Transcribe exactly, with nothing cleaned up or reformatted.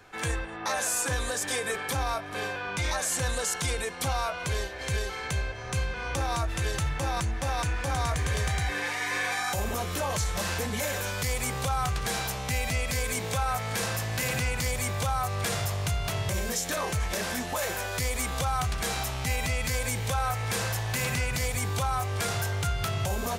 I said let's get it poppin'. I said let's get it poppin'. Poppin', pop, pop, poppin'. Oh my gosh, up in here. Diddy poppin', diddy diddy poppin', diddy diddy poppin'. And it's dope everywhere. Diddy poppin', diddy diddy poppin', diddy diddy poppin'. Oh my